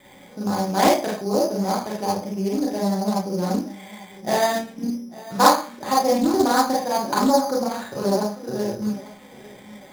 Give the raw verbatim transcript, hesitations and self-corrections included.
Mijn meestergenoot, een masterclass-gegeven mit einer Mama zusammen. Äh, was hat er in diesem Masterclass anders gemacht oder was äh,